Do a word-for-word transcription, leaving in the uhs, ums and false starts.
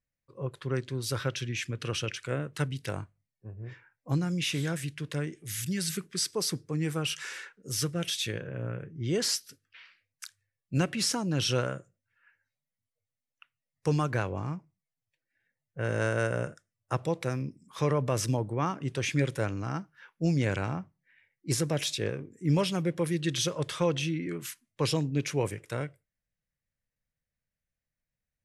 o której tu zahaczyliśmy troszeczkę, Tabita. Mhm. Ona mi się jawi tutaj w niezwykły sposób, ponieważ zobaczcie, jest napisane, że pomagała, a potem choroba zmogła i to śmiertelna, umiera i zobaczcie, i można by powiedzieć, że odchodzi porządny człowiek, tak?